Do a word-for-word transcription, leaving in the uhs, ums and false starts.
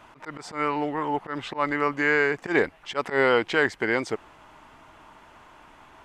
Trebuie să lucrăm și la nivel de teren. Și iată ce experiență.